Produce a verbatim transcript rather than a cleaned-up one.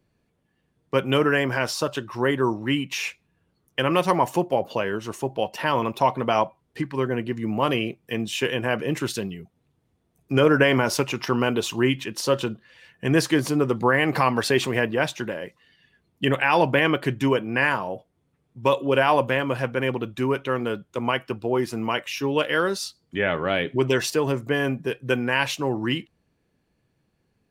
but Notre Dame has such a greater reach. And I'm not talking about football players or football talent. I'm talking about people that are going to give you money and sh- and have interest in you. Notre Dame has such a tremendous reach. It's such a, and this gets into the brand conversation we had yesterday. You know, Alabama could do it now, but would Alabama have been able to do it during the, the Mike Du Bois and Mike Shula eras? Yeah, right. Would there still have been the, the national reach?